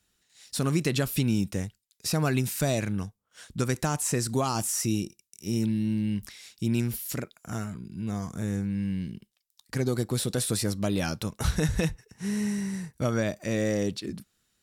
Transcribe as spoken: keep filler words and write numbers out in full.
Sono vite già finite. Siamo all'inferno, dove tazze e sguazzi in, in infra... Ah, no, ehm, credo che questo testo sia sbagliato. Vabbè, eh,